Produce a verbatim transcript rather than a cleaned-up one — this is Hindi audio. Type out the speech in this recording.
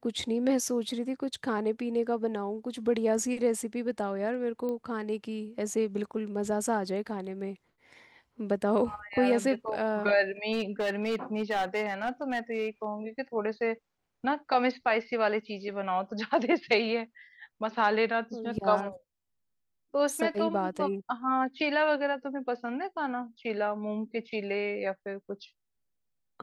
कुछ नहीं, मैं सोच रही थी कुछ खाने पीने का बनाऊं, कुछ बढ़िया सी रेसिपी बताओ यार मेरे को खाने की। ऐसे बिल्कुल मज़ा सा आ जाए खाने में। बताओ हाँ कोई यार, अब ऐसे देखो आ, गर्मी गर्मी इतनी ज्यादा है ना, तो मैं तो यही कहूंगी कि थोड़े से ना कम स्पाइसी वाली चीजें बनाओ तो ज्यादा सही है। मसाले ना तो उसमें कम यार हो। तो उसमें सही तुम बात है ये। हाँ, चीला वगैरह तुम्हें पसंद है खाना? चीला, मूंग के चीले या फिर कुछ?